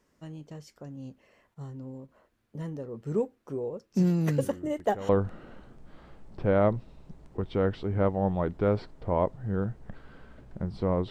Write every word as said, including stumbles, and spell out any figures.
確かに確かに、あの、なんだろう、ブロックをう積み重ん。ねTheた。color tab, which I actually have on my desktop here. And so I was